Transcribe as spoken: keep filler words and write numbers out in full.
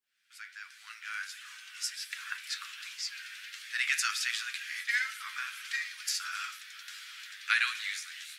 It's like that one guy's like, oh, this is God, he's crazy. Then he gets off stage like, hey dude, I'm F D, what's up? I don't use them.